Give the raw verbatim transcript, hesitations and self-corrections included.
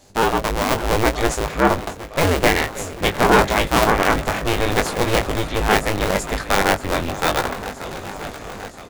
وعضو مجلس الحرب إليجانات لتراجع فورا عن تحويل المسؤولية لجهازي الاستخبارات والمخابرات.